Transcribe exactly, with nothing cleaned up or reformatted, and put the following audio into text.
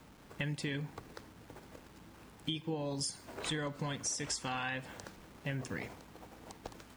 M two equals zero point six five M three.